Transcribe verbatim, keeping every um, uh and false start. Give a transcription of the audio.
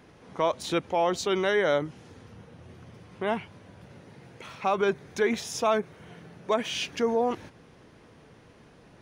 got surprisingly, um, yeah, Paradiso restaurant.